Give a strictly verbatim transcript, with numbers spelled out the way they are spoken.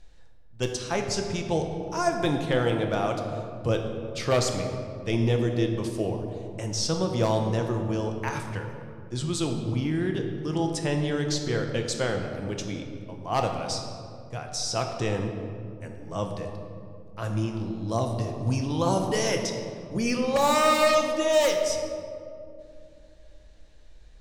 The types of people I've been caring about, but trust me, they never did before, and some of y'all never will after. This was a weird little ten-year exper- experiment in which we, a lot of us, got sucked in and loved it. I mean, loved it. We loved it! We loved it!